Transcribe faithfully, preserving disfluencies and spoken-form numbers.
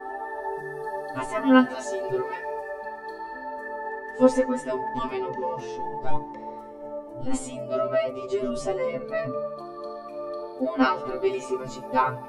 Ma siamo un'altra sindrome. Forse questa è un po' meno conosciuta. La sindrome di Gerusalemme. Un'altra bellissima città